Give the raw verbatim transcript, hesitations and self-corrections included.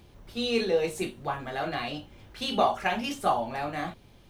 พี่เลยสิบวันมาแล้วไหนพี่บอกครั้งที่สองแล้วนะ